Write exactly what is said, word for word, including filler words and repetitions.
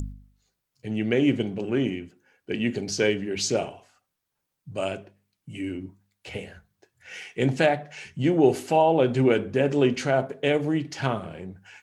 And you may even believe that you can save yourself, but you can't. In fact, you will fall into a deadly trap every time